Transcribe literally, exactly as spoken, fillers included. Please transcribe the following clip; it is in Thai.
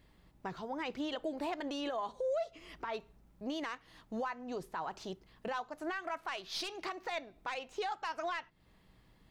หมายความว่าไงพี่แล้วกรุงเทพมันดีเหรอหุยไปนี่นะวันหยุดเสาร์อาทิตย์เราก็จะนั่งรถไฟชินคันเซ็นไปเที่ยวต่างจังหวัด